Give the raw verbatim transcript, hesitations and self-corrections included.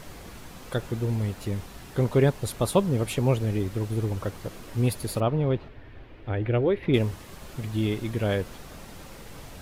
Как вы думаете, конкурентоспособны? Вообще можно ли друг с другом как-то вместе сравнивать а, игровой фильм, где играет